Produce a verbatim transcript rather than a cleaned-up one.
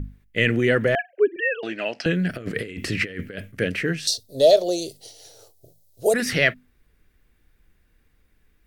And we are back with Natalie Knowlton of A to J Ventures. Natalie, what is happening?